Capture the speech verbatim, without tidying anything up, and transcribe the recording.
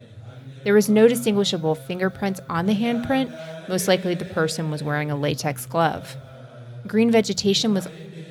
There was no distinguishable fingerprints on the handprint. Most likely the person was wearing a latex glove. Green vegetation was